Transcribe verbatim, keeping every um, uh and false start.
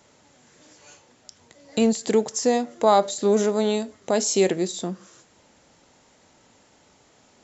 инструкция по обслуживанию по сервису